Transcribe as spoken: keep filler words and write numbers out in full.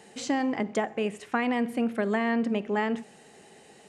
and debt-based financing for land make land